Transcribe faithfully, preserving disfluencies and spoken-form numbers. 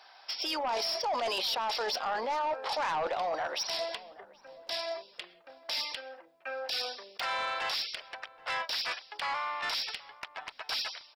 See why so many shoppers are now proud owners.